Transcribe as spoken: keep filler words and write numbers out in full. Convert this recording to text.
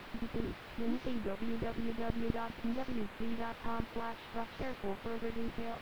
Visit w w w dot p w c dot com slash structure for further details.